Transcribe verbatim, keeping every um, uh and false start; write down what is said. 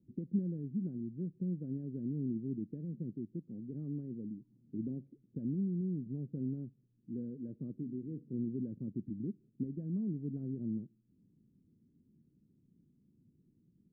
Les technologies dans les dix à quinze dernières années au niveau des terrains synthétiques ont grandement évolué. Et donc, ça minimise non seulement le, la santé, les risques au niveau de la santé publique, mais également au niveau de l'environnement.